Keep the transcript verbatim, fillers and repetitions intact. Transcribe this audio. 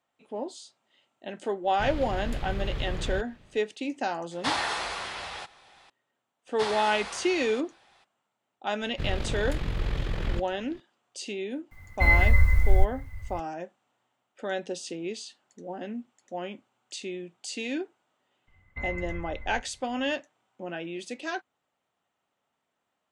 equals, and for Y one I'm going to enter fifty thousand. For Y two I'm going to enter one, two, five, four, five, parentheses, one point two two, and then my exponent when I used a calculator.